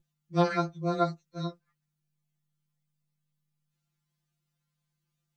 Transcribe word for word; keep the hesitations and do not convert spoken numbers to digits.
barato, barato, barato.